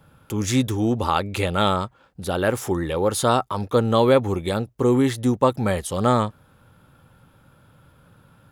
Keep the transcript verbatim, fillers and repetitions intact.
तुजी धूव भाग घेना जाल्यार फुडल्या वर्सा आमकां नव्या भुरग्यांक प्रवेश दिवपाक मेळचो ना.